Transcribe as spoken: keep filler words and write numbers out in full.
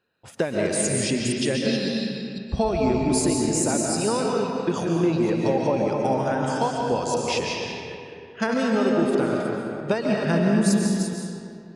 گفتن سوژه جدید پای حسین سبزیان به خونه آقای آهنخواه باز میشه. همه اینا رو گفتن ولی هنوز